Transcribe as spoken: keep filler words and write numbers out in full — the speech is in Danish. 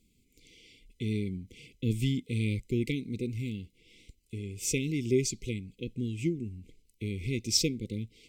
Øh, og vi er gået i gang med den her øh, særlige læseplan op mod julen. Øh, her i december, der